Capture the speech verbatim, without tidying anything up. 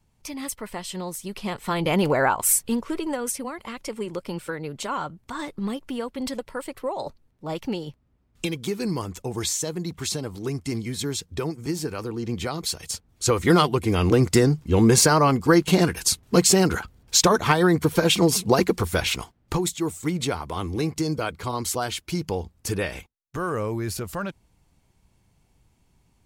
Tin has professionals you can't find anywhere else, including those who aren't actively looking for a new job, but might be open to the perfect role, like me. In a given month, over seventy percent of LinkedIn users don't visit other leading job sites. So if you're not looking on LinkedIn, you'll miss out on great candidates, like Sandra. Start hiring professionals like a professional. Post your free job on linkedin dot com slash people today. Burrow is a furniture...